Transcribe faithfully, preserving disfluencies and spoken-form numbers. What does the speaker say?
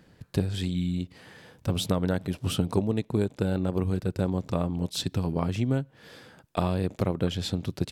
kteří tam s námi nějakým způsobem komunikujete, navrhujete témata, moc si toho vážíme. A je pravda, že jsem tu teď